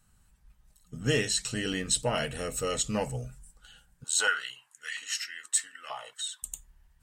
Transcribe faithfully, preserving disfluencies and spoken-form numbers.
This clearly inspired her first novel, "Zoe: The History of Two Lives".